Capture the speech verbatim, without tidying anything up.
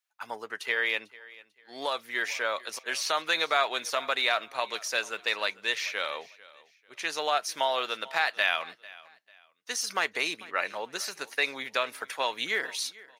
I'm a libertarian. Love your show. There's something about when somebody out in public says that they like this show, which is a lot smaller than the Pat Down. This is my baby, Reinhold. This is the thing we've done for twelve years.